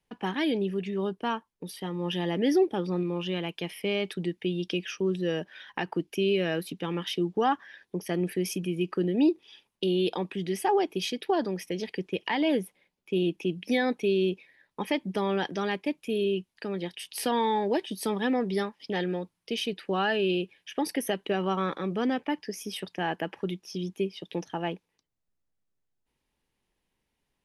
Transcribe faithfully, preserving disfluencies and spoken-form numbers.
Pareil, au niveau du repas, on se fait à manger à la maison, pas besoin de manger à la cafette ou de payer quelque chose euh, à côté euh, au supermarché ou quoi. Donc ça nous fait aussi des économies. Et en plus de ça, ouais, t'es chez toi, donc c'est-à-dire que t'es à l'aise, t'es, t'es bien, t'es... En fait, dans la, dans la tête, t'es... Comment dire? Tu te sens... Ouais, tu te sens vraiment bien, finalement. T'es chez toi et je pense que ça peut avoir un, un bon impact aussi sur ta, ta productivité, sur ton travail.